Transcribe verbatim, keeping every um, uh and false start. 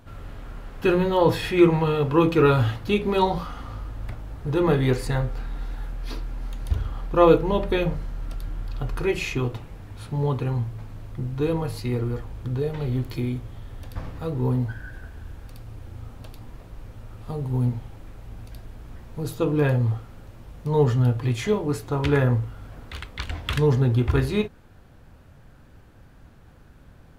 Терминал фирмы брокера Tickmill, демо-версия. Правой кнопкой открыть счет. Смотрим. Демо-сервер. Демо ю кей. Огонь. Огонь. Выставляем нужное плечо, выставляем нужный депозит.